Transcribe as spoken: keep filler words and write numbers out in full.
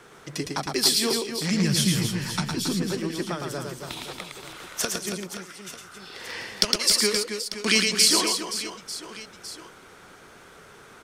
Attention, ligne à suivre. Attention, ça, c'est une. Tandis que prédiction.